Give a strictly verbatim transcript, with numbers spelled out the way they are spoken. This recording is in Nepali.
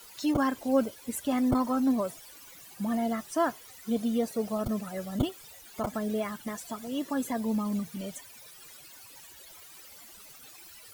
क्युआर कोड स्क्यान नगर्नुहोस्। मलाई लाग्छ यदि यसो गर्नुभयो भने तपाईले आफ्ना सबै पैसा गुमाउनु हुनेछ।